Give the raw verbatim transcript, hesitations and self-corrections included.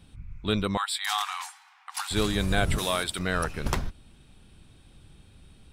Linda Marciano, a Brazilian naturalized American.